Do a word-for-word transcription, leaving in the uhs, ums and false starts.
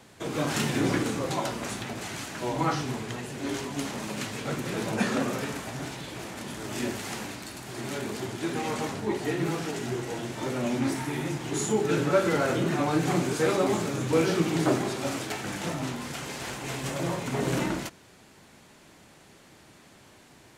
Высокая, дорогая, с большим трудом.